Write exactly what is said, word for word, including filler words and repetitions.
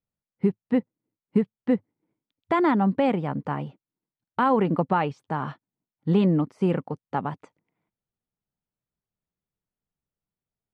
Hyppy, hyppy. Tänään on perjantai. Aurinko paistaa. Linnut sirkuttavat.